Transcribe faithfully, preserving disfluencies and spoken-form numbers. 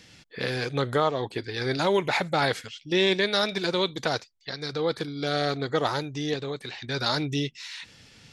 آه، نجار او كده. يعني الاول بحب اعافر ليه؟ لان عندي الادوات بتاعتي، يعني ادوات النجار عندي، ادوات الحداد عندي.